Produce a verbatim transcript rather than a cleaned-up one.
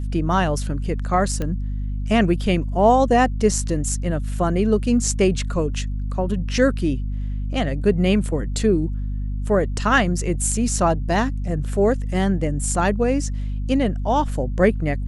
fifty miles from Kit Carson, and we came all that distance in a funny-looking stagecoach called a jerky, and a good name for it, too, for at times it seesawed back and forth and then sideways in an awful breakneck